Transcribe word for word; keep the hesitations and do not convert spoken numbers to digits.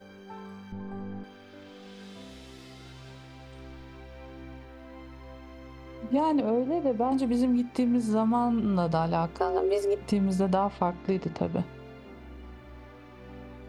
Yani öyle de bence bizim gittiğimiz zamanla da alakalı. Biz gittiğimizde daha farklıydı tabii.